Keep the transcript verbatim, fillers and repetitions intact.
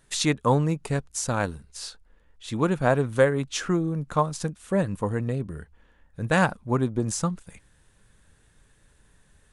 If she had only kept silence, she would have had a very true and constant friend for her neighbor, and that would have been something.